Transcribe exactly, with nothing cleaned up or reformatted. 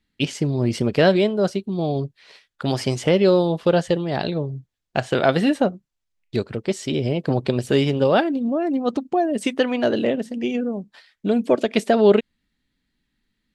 Buenísimo, y se me queda viendo así como, como si en serio fuera a hacerme algo. Hace- A veces a- yo creo que sí, ¿eh? Como que me está diciendo, ánimo, ánimo, tú puedes, sí termina de leer ese libro. No importa que esté aburrido.